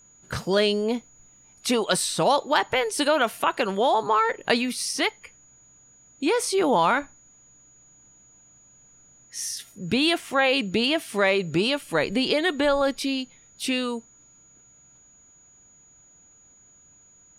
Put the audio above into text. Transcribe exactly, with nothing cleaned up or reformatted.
cling to assault weapons to go to fucking Walmart? Are you sick? Yes, you are. Be afraid, be afraid, be afraid. The inability to